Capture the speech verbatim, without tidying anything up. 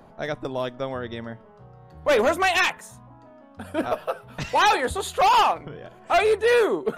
I got the log. Don't worry, gamer. Wait, where's my axe? Oh. Wow, you're so strong! Yeah. How do you do?